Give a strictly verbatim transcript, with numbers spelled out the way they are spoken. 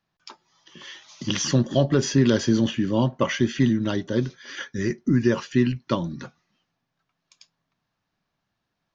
Ils sont remplacés la saison suivante par Sheffield United et Huddersfield Town.